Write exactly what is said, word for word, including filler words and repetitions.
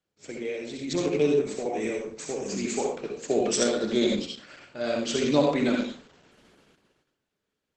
forget. He's only played about forty, forty-three, forty-four percent of the games, um, so he's not been a